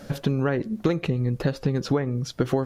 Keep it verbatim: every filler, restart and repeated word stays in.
left and right, blinking and testing its wings before